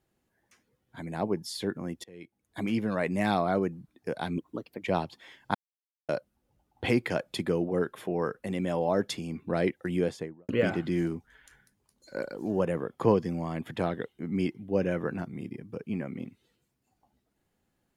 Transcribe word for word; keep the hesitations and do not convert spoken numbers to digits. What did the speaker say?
I mean, I would certainly take, I mean, even right now, I would, I'm looking for jobs, I a pay cut to go work for an M L R team, right? Or U S A Rugby yeah. to do uh, whatever, clothing line, photography, me, whatever, not media, but you know what I mean?